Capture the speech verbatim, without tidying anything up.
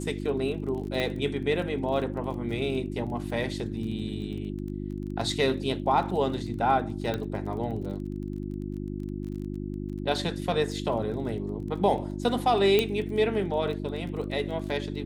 sei que eu lembro, é, minha primeira memória provavelmente é uma festa de... Acho que eu tinha quatro anos de idade, que era do Pernalonga. Eu acho que eu te falei essa história, eu não lembro. Mas, bom, se eu não falei, minha primeira memória que eu lembro é de uma festa de,